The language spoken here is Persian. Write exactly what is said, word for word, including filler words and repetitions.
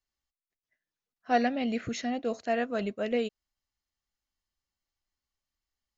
حالا ملی پوشان دختر والیبال